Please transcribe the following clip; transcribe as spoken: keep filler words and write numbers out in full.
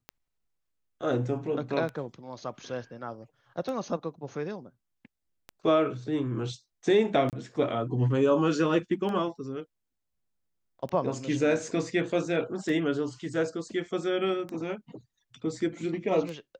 Ah, então pronto, Ac- top. Acabou por não lançar processo nem nada. Então ele sabe que a culpa foi dele, né? Claro, sim, mas sim, tá, mas claro, a culpa foi dele, mas ele é que ficou mal, estás a ver? Opa, Ele mas se imagina, quisesse conseguia fazer, não sei, mas ele se quisesse conseguia fazer, eh, estás a ver? Conseguia mas, prejudicar-los.